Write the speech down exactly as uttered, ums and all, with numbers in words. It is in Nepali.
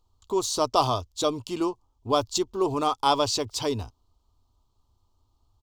को सतह चम्किलो वा चिप्लो हुन आवश्यक छैन।